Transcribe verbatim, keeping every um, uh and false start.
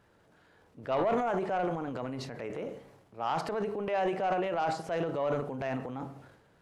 Governor అధికారాలు మనం గమనించినట్టయితే రాష్ట్రపతికి ఉండే అధికారాలే రాష్ట్ర స్థాయిలో గవర్నర్కు ఉంటాయనుకున్నాం.